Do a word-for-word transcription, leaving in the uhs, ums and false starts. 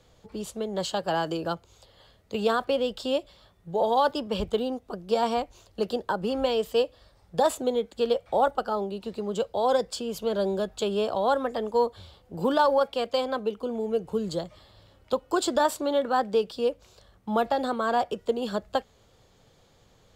Piece में नशा करा देगा। तो यहाँ पे देखिए बहुत ही बेहतरीन पक गया है, लेकिन अभी मैं इसे दस मिनट के लिए और पकाऊंगी क्योंकि मुझे और अच्छी इसमें रंगत चाहिए और मटन को घुला हुआ कहते हैं ना, बिल्कुल मुंह में घुल जाए। तो कुछ दस मिनट बाद देखिए मटन हमारा इतनी हद तक